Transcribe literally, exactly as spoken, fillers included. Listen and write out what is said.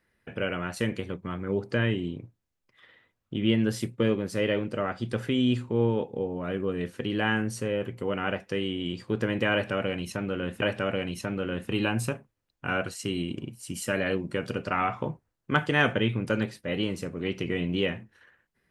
programación, que es lo que más me gusta, y, y viendo si puedo conseguir algún trabajito fijo o algo de freelancer, que bueno, ahora estoy, justamente ahora estaba organizando lo de, ahora estaba organizando lo de freelancer, a ver si, si sale algún que otro trabajo. Más que nada para ir juntando experiencia, porque viste que hoy en día